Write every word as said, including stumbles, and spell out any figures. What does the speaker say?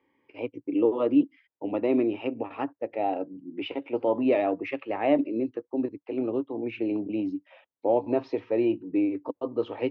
في حته اللغه دي. هم دايما يحبوا حتى ك بشكل طبيعي او بشكل عام ان انت تكون بتتكلم لغتهم مش الانجليزي. فهو في نفس الفريق بيقدسوا حته